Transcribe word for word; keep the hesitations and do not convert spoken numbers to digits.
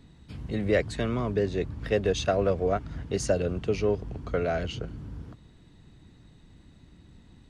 Il vit actuellement en Belgique, près de Charleroi, et s'adonne toujours au collage.